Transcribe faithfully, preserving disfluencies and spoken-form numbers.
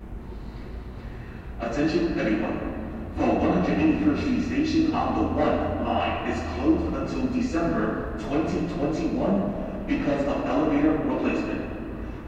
Attention everyone. For one hundred eighty-first Street Station on the one line is closed until December twenty twenty-one because of elevator replacement.